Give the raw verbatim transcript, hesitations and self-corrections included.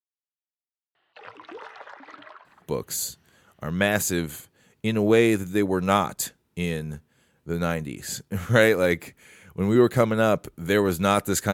books are massive in a way that they were not in the nineties, right? Like when we were coming up, there was not this kind